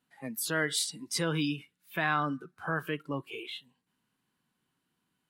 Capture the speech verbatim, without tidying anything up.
and searched until he found the perfect location.